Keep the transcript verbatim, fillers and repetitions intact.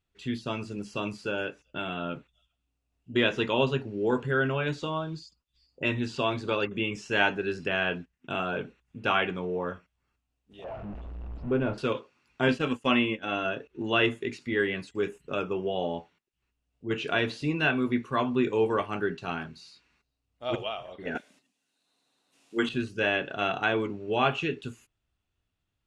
Two Suns in the Sunset. Uh, but yeah, it's like all his like war paranoia songs, and his songs about like being sad that his dad uh, died in the war. Yeah. But no, so I just have a funny uh, life experience with uh, The Wall, which I've seen that movie probably over a hundred times. Oh which, wow! Okay. Yeah. Which is that uh, I would watch it to